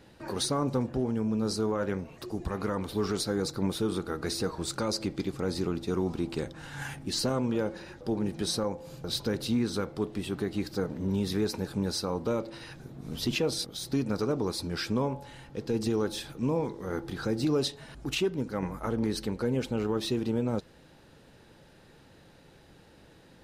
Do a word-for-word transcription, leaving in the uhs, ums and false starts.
Курсантом, помню, мы называли такую программу «Служи Советскому Союзу», как «В гостях у сказки», перефразировали те рубрики. И сам я, помню, писал статьи за подписью каких-то неизвестных мне солдат. Сейчас стыдно, тогда было смешно это делать, но приходилось. Учебникам армейским, конечно же, во все времена